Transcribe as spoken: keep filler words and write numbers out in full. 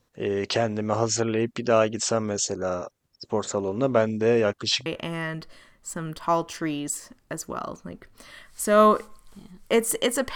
Ee, kendimi hazırlayıp bir daha gitsem mesela spor salonuna, ben de yaklaşık and some tall trees as well. Like, so it's it's a